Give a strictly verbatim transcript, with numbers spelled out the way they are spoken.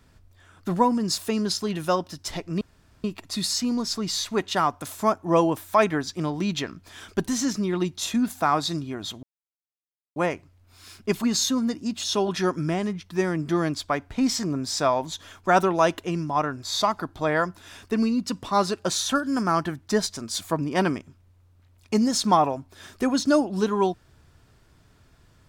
The Romans famously developed a technique to seamlessly switch out the front row of fighters in a legion, but this is nearly two thousand years away. If we assume that each soldier managed their endurance by pacing themselves, rather like a modern soccer player, then we need to posit a certain amount of distance from the enemy. In this model, there was no literal